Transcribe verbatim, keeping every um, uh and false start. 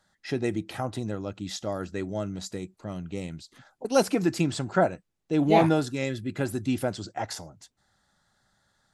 should they be counting their lucky stars? They won mistake prone games. Like, let's give the team some credit. They won yeah. those games because the defense was excellent.